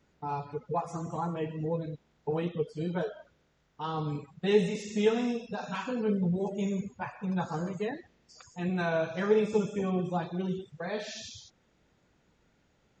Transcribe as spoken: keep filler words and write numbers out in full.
uh, for quite some time, maybe more than a week or two, but um, there's this feeling that happens when you walk in back in the home again, and uh, everything sort of feels like really fresh.